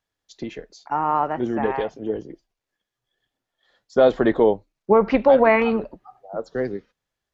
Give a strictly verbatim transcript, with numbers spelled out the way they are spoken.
T-shirts. Oh, that's It was ridiculous sad. in jerseys. So that was pretty cool. Were people I, wearing... That's crazy.